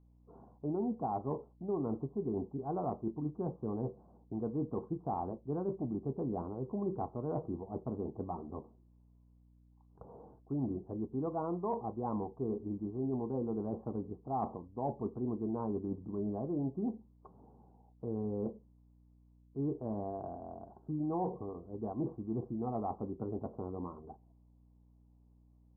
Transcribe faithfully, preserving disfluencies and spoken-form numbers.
e in ogni caso non antecedenti alla data di pubblicazione in Gazzetta Ufficiale della Repubblica Italiana del comunicato relativo al presente bando. Quindi, riepilogando, abbiamo che il disegno modello deve essere registrato dopo il primo gennaio del duemilaventi eh, e eh, fino, ed è ammissibile fino alla data di presentazione della domanda.